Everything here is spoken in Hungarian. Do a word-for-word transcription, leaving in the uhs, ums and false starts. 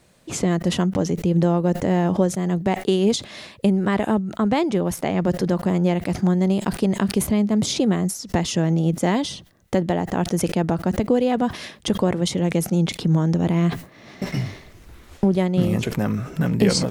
iszonyatosan pozitív dolgot uh, hozzának be, és én már a, a Benji osztályában tudok olyan gyereket mondani, aki, aki szerintem simán special needs-es, tehát beletartozik ebbe a kategóriába, csak orvosilag ez nincs kimondva rá. Ugyanígy. Igen, csak nem, nem